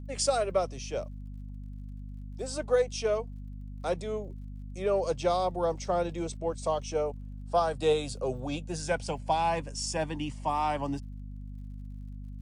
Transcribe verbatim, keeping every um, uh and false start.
excited about this show. This is a great show. I do, you know, a job where I'm trying to do a sports talk show five days a week. This is episode five seventy-five on this